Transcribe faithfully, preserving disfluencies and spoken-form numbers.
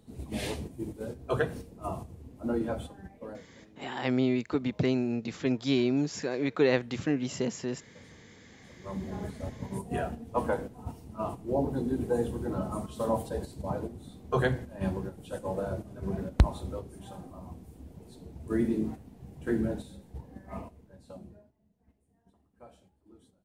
Okay. Uh, I know you have some. Correct. Yeah, I mean, we could be playing different games. uh, We could have different recesses. Yeah. Okay. Uh, what we're going to do today is we're going to um, start off taking some vitals. Okay. And we're going to check all that, and then we're going to also go through some, um, some breathing treatments uh, and some percussion to loosen